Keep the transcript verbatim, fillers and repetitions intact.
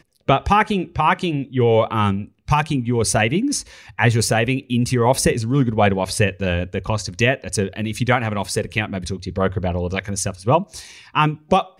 But parking parking your um parking your savings as you're saving into your offset is a really good way to offset the, the cost of debt. That's a, and if you don't have an offset account, maybe talk to your broker about all of that kind of stuff as well. Um, but